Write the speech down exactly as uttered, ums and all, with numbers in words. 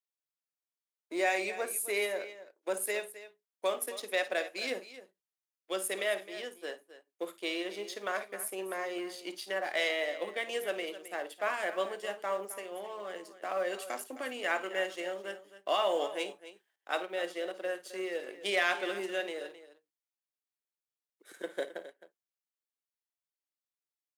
E aí você, você quando você tiver para vir, você me avisa, porque a gente marca assim mais itinerário, é, organiza mesmo, sabe? Tipo, ah, vamos dia tal, não sei onde e tal. Aí eu te faço companhia, abro minha agenda, ó a honra, hein? Abro minha agenda para te guiar pelo Rio de Janeiro.